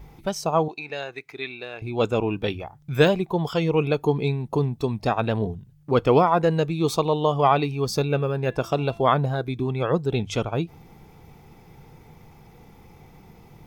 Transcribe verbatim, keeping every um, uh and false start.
فاسعوا إلى ذكر الله وذروا البيع ذلكم خير لكم إن كنتم تعلمون. وتوعد النبي صلى الله عليه وسلم من يتخلف عنها بدون عذر شرعي